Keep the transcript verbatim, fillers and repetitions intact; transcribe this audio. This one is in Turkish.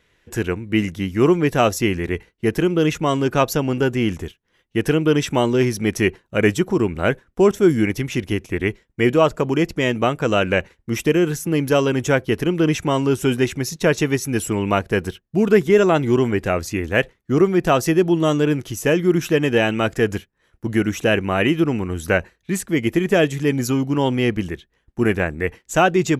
Yatırım, bilgi, yorum ve tavsiyeleri yatırım danışmanlığı kapsamında değildir. Yatırım danışmanlığı hizmeti, aracı kurumlar, portföy yönetim şirketleri, mevduat kabul etmeyen bankalarla müşteri arasında imzalanacak yatırım danışmanlığı sözleşmesi çerçevesinde sunulmaktadır. Burada yer alan yorum ve tavsiyeler, yorum ve tavsiyede bulunanların kişisel görüşlerine dayanmaktadır. Bu görüşler mali durumunuzda risk ve getiri tercihlerinize uygun olmayabilir. Bu nedenle sadece